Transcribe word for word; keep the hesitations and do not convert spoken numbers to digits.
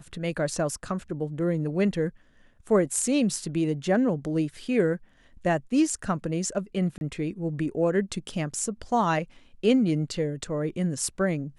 to make ourselves comfortable during the winter, for it seems to be the general belief here that these companies of infantry will be ordered to Camp Supply, Indian Territory, in the spring.